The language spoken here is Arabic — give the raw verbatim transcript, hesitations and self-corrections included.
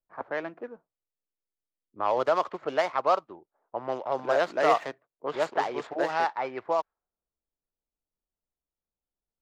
فعلًا كده. ما هو ده مكتوب في اللائحة برضه، هم هم يا لأ اسطى لائحة يا بُص، اسطى بُص، بُص، لائحة أيفوها أيفوها